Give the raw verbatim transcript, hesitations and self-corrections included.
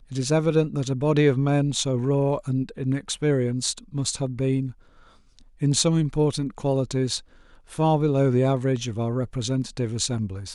It is evident that a body of men so raw and inexperienced must have been, in some important qualities, far below the average of our representative assemblies.